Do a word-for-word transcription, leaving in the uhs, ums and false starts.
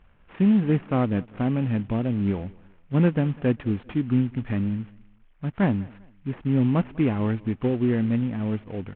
As soon as they saw that Simon had bought a mule, one of them said to his two boon companions, "My friends, this mule must be ours before we are many hours older."